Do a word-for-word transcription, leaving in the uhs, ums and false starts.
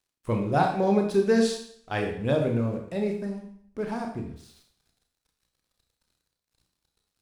From that moment to this, I have never known anything but happiness.